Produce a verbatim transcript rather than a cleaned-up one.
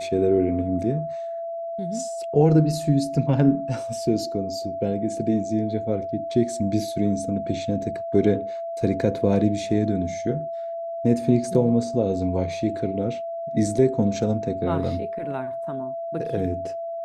bir şeyler öğreneyim diye. Hı hı. S- Orada bir suistimal söz konusu. Belgeseli izleyince fark edeceksin. Bir sürü insanı peşine takıp böyle tarikatvari bir şeye dönüşüyor. Hı Netflix'te hı. olması lazım. Vahşi Kırlar. İzle, konuşalım tekrardan. Vahşi Kırlar, tamam. Bakayım. Evet.